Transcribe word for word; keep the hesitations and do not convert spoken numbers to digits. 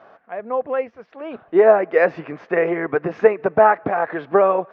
I have no place to sleep. Yeah, I guess you can stay here, but this ain't the backpackers, bro.